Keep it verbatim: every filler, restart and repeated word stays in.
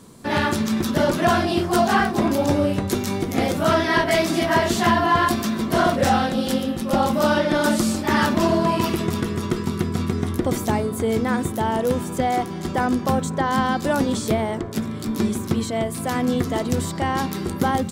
Do broni, chłopaku mój, lecz wolna będzie Warszawa, do broni, po wolność na bój. Powstańcy na Starówce, tam poczta broni się i spisze sanitariuszka, walczy